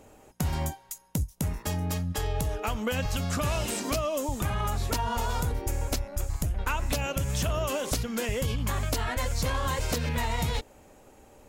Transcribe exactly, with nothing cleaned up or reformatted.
I'm at the crossroad. Crossroad. I've got a choice to make. I've got a choice to make.